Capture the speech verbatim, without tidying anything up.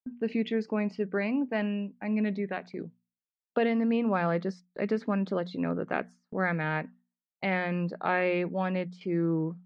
the future is going to bring, then I'm going to do that too. But in the meanwhile, I just I just wanted to let you know that that's where I'm at. And I wanted to